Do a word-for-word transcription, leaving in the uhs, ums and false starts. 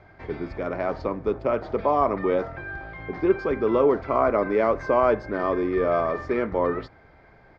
because it's got to have something to touch the bottom with. It looks like the lower tide on the outsides now, the uh, sandbars